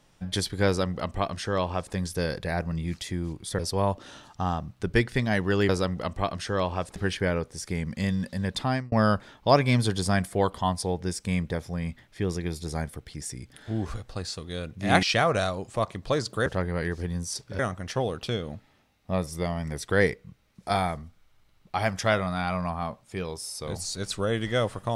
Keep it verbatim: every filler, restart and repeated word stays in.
just because I'm I'm, pro I'm sure I'll have things to, to add when you two start as well. Um, the big thing I really because I'm I'm, pro I'm sure I'll have to appreciate about this game in in a time where a lot of games are designed for console. This game definitely feels like it was designed for P C. Ooh, it plays so good. The, and shout out, fucking plays great. We're talking about your opinions. Great on controller too. That's I mean that's great. Um, I haven't tried it on that. I don't know how it feels. So it's it's ready to go for console.